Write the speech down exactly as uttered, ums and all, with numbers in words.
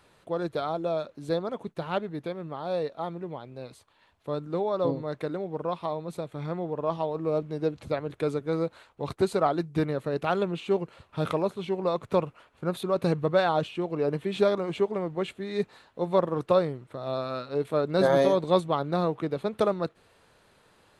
كواليتي اعلى زي ما انا كنت حابب يتعمل معايا اعمله مع الناس. فاللي هو لو مم. ما اكلمه بالراحه او مثلا افهمه بالراحه واقول له يا ابني ده بتتعمل كذا كذا، واختصر عليه الدنيا فيتعلم الشغل، هيخلص له شغل اكتر، في نفس الوقت هيبقى باقي على الشغل. يعني في شغل شغل ما بيبقاش فيه اوفر تايم، ف... فالناس يعني بتقعد غصب عنها وكده. فانت لما